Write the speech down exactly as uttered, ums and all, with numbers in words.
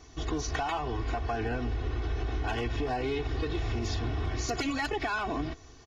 Com os carros atrapalhando, aí, aí fica difícil. Só tem lugar para carro.